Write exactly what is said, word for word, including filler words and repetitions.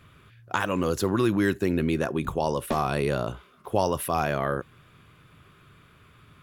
I don't know. It's a really weird thing to me that we qualify uh, qualify our